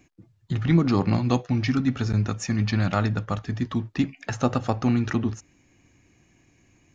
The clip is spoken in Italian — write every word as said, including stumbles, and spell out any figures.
Il primo giorno, dopo un giro di presentazioni generali da parte di tutti, è stata fatta un'introduzione.